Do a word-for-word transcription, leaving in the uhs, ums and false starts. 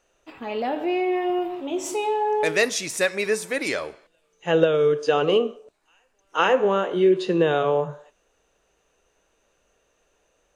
I love you. Miss you. And then she sent me this video. Hello, Johnny. I want you to know